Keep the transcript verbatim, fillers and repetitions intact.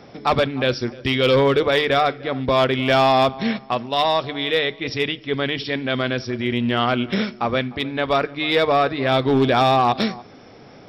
അവന്റെ സൃഷ്ടികളോട് വൈരാഗ്യം പാടില്ല. അല്ലാഹുവിലേക്ക് ശരിക്ക് മനുഷ്യന്റെ മനസ്സ് തിരിഞ്ഞാൽ അവൻ പിന്നെ വർഗീയവാദിയാകൂല.